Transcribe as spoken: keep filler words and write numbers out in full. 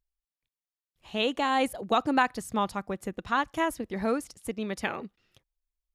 Hey guys, welcome back to Small Talk with Sid, the podcast with your host, Sydney Matone.